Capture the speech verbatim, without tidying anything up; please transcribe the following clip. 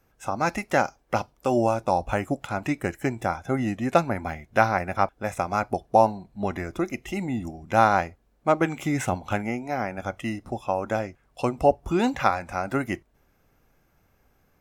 สามารถที่จะปรับตัวต่อภัยคุกคามที่เกิดขึ้นจากเทคโนโลยีดิจิตอลใหม่ๆได้นะครับและสามารถปกป้องโมเดลธุรกิจที่มีอยู่ได้มันเป็นคีย์สำคัญง่ายๆนะครับที่พวกเขาได้ค้นพบพื้นฐานทางธุรกิจ